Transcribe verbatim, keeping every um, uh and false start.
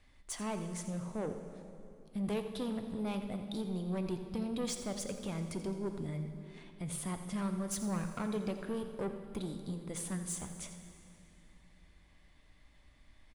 tidings nor hope. And there came at length an evening when they turned their steps again to the woodland, and sat down once more under the great oak tree in the sunset.